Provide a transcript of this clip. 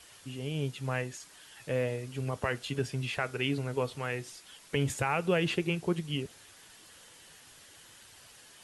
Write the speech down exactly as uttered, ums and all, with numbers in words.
gente, mais é, de uma partida assim de xadrez, um negócio mais pensado, aí cheguei em Code Geass.